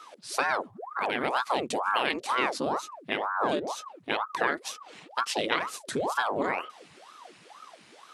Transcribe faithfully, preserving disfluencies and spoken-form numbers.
So, they were looking to find castles and woods and parks and chaos to the world.